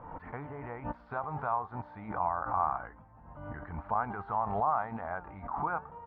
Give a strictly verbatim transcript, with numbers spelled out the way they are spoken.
eight eight eight, seven thousand C R I. You can find us online at equip